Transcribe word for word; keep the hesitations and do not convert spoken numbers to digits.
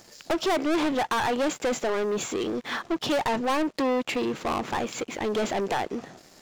Okay, I don't have the arc. I guess that's the one missing. Okay, I have one, two, three, four, five, six. I guess I'm done.